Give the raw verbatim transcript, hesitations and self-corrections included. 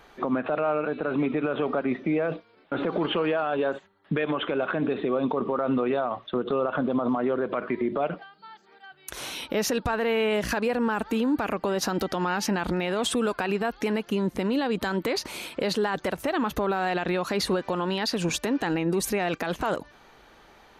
comenzar a retransmitir las Eucaristías. Este curso ya, ya vemos que la gente se va incorporando ya, sobre todo la gente más mayor, de participar. Es el padre Javier Martín, párroco de Santo Tomás en Arnedo. Su localidad tiene quince mil habitantes, es la tercera más poblada de La Rioja y su economía se sustenta en la industria del calzado.